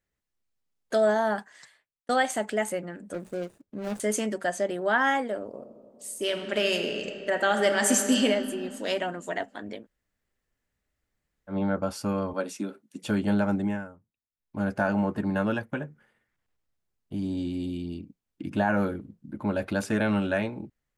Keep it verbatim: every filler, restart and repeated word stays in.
toda, toda esa clase, ¿no? Entonces, no sé si en tu caso era igual o siempre tratabas de no asistir así fuera o no fuera pandemia. A mí me pasó parecido. De hecho, yo en la pandemia, bueno, estaba como terminando la escuela y, y claro, como las clases eran online,